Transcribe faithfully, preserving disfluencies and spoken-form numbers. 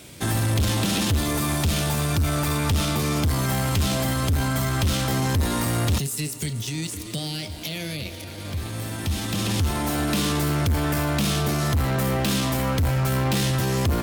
This is produced by Eric.